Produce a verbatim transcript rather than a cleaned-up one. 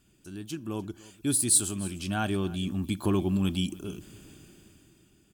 Leggi il blog. Io stesso sono originario di un piccolo comune di eh,